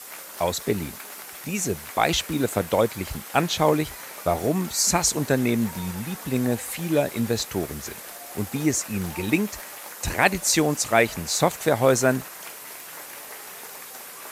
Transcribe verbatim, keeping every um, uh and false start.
aus Berlin. Diese Beispiele verdeutlichen anschaulich, warum SaaS-Unternehmen die Lieblinge vieler Investoren sind und wie es ihnen gelingt, traditionsreichen Softwarehäusern